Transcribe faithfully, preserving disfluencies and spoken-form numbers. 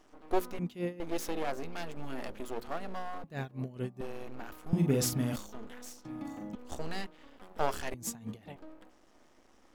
گفتیم که یه سری از این مجموعه اپیزودهای ما در مورد مفهومی به اسم خونه است. خونه آخرین سنگره.